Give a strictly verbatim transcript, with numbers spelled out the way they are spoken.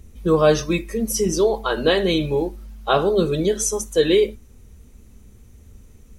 Il n'aura joué qu'une saison à Nanaimo avant de venir s'installer